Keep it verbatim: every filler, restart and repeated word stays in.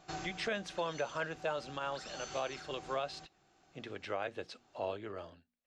You transformed one hundred thousand miles and a body full of rust into a drive that's all your own.